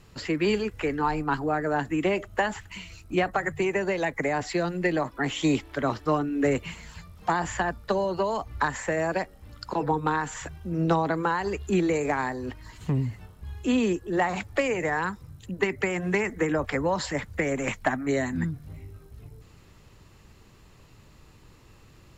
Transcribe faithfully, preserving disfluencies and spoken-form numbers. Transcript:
civil, que no hay más guardas directas, y a partir de la creación de los registros, donde pasa todo a ser como más normal y legal. Mm. Y la espera depende de lo que vos esperes también. Mm.